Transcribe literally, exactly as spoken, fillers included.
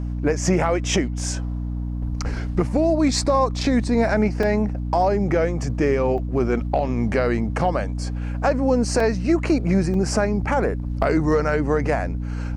Let's see how it shoots. Before we start shooting at anything, I'm going to deal with an ongoing comment. Everyone says you keep using the same pellet over and over again.